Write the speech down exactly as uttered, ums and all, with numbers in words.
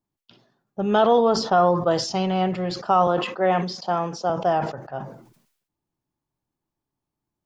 The medal was held by Saint Andrew's College, Grahamstown, South Africa.